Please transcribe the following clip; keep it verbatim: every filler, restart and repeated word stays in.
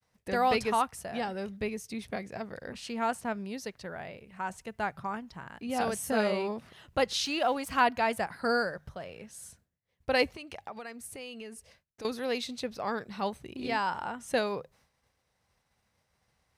They're, they're all biggest, toxic. Yeah, they're the biggest douchebags ever. She has to have music to write. Has to get that content. Yeah, so it's so like, but she always had guys at her place. But I think what I'm saying is those relationships aren't healthy. Yeah. So